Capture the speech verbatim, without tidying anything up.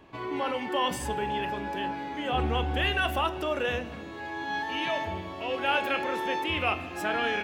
Ma non posso venire con te, mi hanno appena fatto re. Io ho un'altra prospettiva, sarò il